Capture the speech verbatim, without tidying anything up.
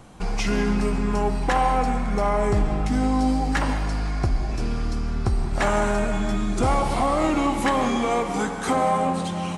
Dreamed of nobody like you, and I've heard of a love that comes